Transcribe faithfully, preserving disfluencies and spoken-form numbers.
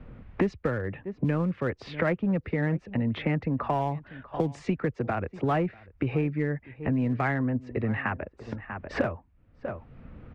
This bird, known for its striking appearance and enchanting call, holds secrets about its life, behavior, and the environments it inhabits. So, so,